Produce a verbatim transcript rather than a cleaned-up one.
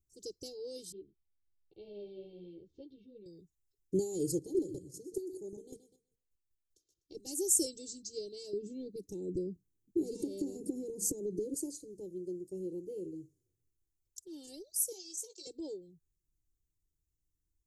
escuto até hoje é, Sandy Júnior. Nice, eu também. Isso não tem como, né? É mais a Sandy hoje em dia, né? O Júnior, coitado. É, ele tem a carreira solo dele. Você acha que não tá vingando a carreira dele? Ah, eu não sei. Será que ele é bom?